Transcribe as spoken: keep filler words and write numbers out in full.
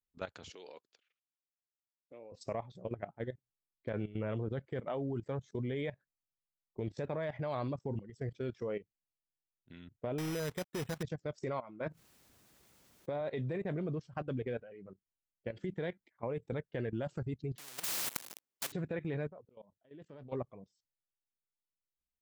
ده كشو اكتر. هو الصراحه عشان اقول لك على حاجه، كان انا متذكر اول ثلاث شهور ليا كنت ساعتها رايح نوعا ما فورمه، جسمي كان شادد شويه. امم. فالكابتن شافني، شاف نفسي نوعا ما، فاداني تمرين ما دوش حد قبل كده تقريبا. كان في تراك حوالي التراك، كان اللفه فيه اتنين كيلو. شاف التراك اللي هناك بقى، قلت له اه، قال لي لف لغايه، بقول لك خلاص.